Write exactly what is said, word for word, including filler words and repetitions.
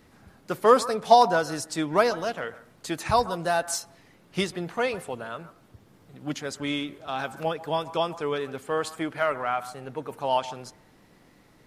The first thing Paul does is to write a letter to tell them that he's been praying for them, which as we uh, have gone, gone through it in the first few paragraphs in the book of Colossians.